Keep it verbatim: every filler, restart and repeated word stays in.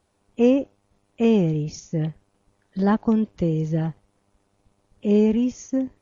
e eris, la contesa, eris